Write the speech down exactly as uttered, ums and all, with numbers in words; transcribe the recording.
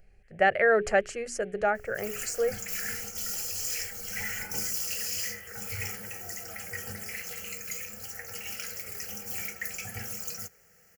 Did that arrow touch you? Said the doctor anxiously.